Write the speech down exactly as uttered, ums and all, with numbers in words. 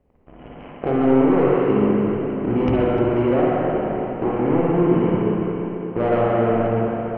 umwe wese yinagurira umwungure barafunga